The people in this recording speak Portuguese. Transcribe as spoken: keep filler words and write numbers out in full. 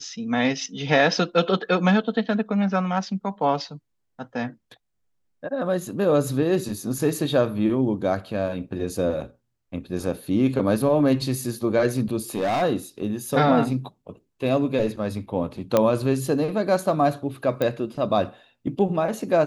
assim. Mas de resto, eu tô, eu, mas eu tô tentando economizar no máximo que eu posso, até. É, mas, meu, às vezes, não sei se você já viu o lugar que a empresa, a empresa fica, mas normalmente esses lugares industriais, eles são mais Ah, em conta, tem aluguéis mais em conta. Então, às vezes, você nem vai gastar mais por ficar perto do trabalho. E por mais que